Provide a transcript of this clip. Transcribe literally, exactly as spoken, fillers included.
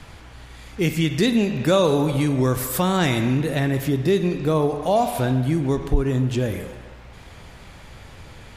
If you didn't go, you were fined, and if you didn't go often, you were put in jail.